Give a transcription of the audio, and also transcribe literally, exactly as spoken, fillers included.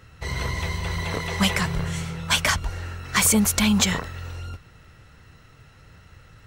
Wake up. Wake up. I sense danger.